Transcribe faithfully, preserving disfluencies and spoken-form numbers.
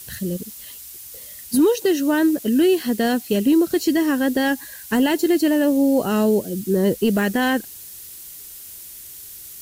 ښه لري. زموږ د ژوند لوی هدف یا لوی موخه چې ده هغه د الله جل جلاله او عبادت